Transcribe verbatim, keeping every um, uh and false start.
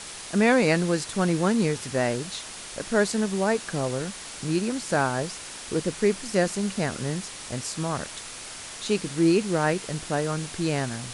Marion was twenty-one years of age, a person of light color, medium size, with a prepossessing countenance, and smart. She could read, write, and play on the piano.